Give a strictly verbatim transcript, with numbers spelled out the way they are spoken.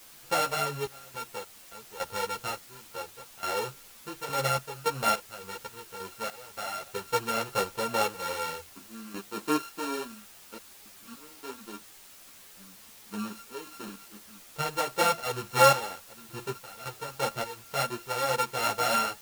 สร้างได้เวลามาตกทั้งตัวเธอในภาคพื้นของพวกเขาที่จะมาเป็นต้นไม้ภายในประเทศอิสราเอลเป็นต้นน้ำของเจ้ามอนเอ๋ท่านยาเจ้าอาดิเจอที่ปรึกษาด้านความปลอดภัยแห่งชาติอิสราเอลได้กล่าวว่า